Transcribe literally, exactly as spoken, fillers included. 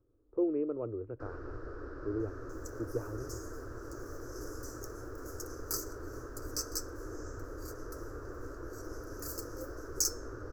พรุ่งนี้มันวันหยุดราชการรู้หรือยังหยุดยาวนี่